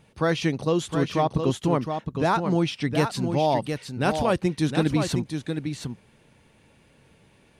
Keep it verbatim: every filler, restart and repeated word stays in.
pressure and close pressure to a tropical storm, a tropical that storm. moisture gets that involved. Moisture gets involved. That's why I think there's going to be some. There's going to be some